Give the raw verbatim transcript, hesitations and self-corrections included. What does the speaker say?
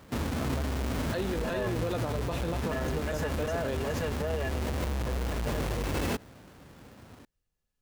اي اي بلد على البحر الاحمر للاسف ده للاسف ده يعني